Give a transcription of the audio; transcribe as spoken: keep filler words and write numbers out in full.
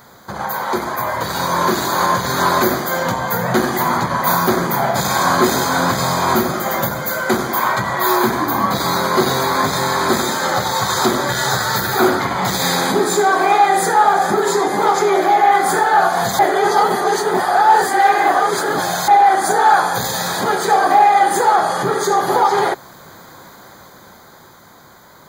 Put your hands up, put your fucking